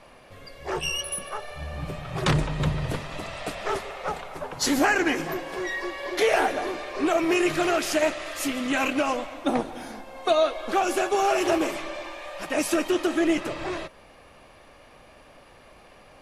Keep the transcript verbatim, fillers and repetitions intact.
Si fermi! Chi era? Non mi riconosce, signor No? No. Oh. Cosa vuole da me? Adesso è tutto finito!